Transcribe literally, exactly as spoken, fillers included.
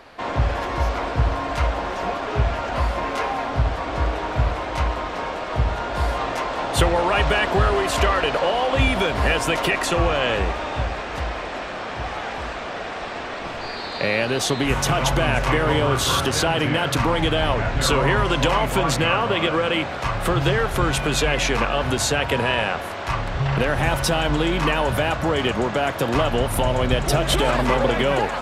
So we're right back where we started, all even as the kick's away. And this will be a touchback. Berrios deciding not to bring it out. So here are the Dolphins now. They get ready for their first possession of the second half. Their halftime lead now evaporated. We're back to level following that touchdown a moment ago.